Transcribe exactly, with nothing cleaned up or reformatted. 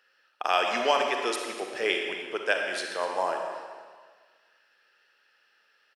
Uh, you want to get those people paid when you put that music online.